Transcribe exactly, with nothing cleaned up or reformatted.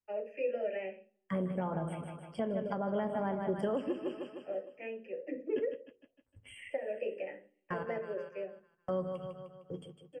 Proud feel हो रहा है। I am proud of you. चलो अब अगला सवाल पूछो। Thank you. चलो ठीक है, अब मैं पूछती हूँ। ओके।